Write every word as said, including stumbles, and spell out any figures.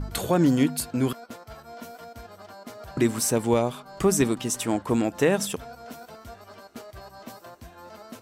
trois minutes, nous... Voulez-vous savoir? Posez vos questions en commentaire sur